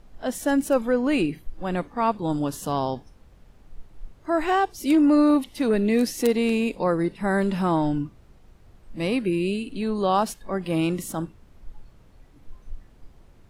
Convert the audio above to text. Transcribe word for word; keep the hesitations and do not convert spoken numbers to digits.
a sense of relief when a problem was solved. Perhaps you moved to a new city or returned home. Maybe you lost or gained some